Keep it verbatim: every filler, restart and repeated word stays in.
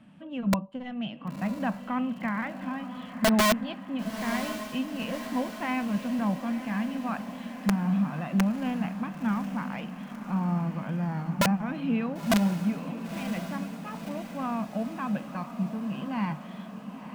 Có nhiều bậc cha mẹ còn đánh đập con cái thôi, nhồi nhét những cái ý nghĩa xấu xa vào trong đầu con cái như vậy, mà họ lại lớn lên lại bắt nó phải ờ, gọi là báo hiếu, bồi dưỡng hay là chăm sóc lúc ờ, ốm đau bệnh tật, thì tôi nghĩ là